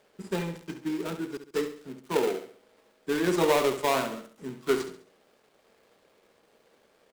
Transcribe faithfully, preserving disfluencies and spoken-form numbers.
things to be under the state's control, there is a lot of violence in prison.